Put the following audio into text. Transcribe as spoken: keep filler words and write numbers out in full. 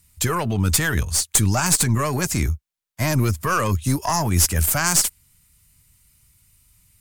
durable materials to last and grow with you. And with Burrow, you always get fast,